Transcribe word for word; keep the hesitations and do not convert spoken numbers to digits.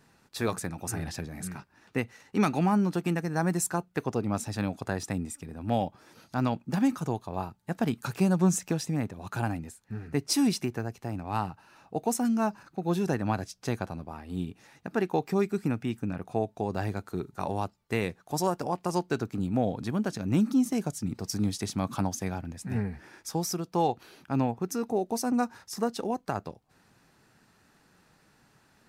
中学生のお子さんいらっしゃるじゃないですか、うん、で今ごまんの貯金だけでダメですかってことにまず最初にお答えしたいんですけれども、あのダメかどうかはやっぱり家計の分析をしてみないとわからないんです、うん、で注意していただきたいのは、お子さんがこうごじゅう代でまだちっちゃい方の場合、やっぱりこう教育費のピークになる高校大学が終わって子育て終わったぞって時にもう自分たちが年金生活に突入してしまう可能性があるんですね、うん、そうするとあの普通こうお子さんが育ち終わった後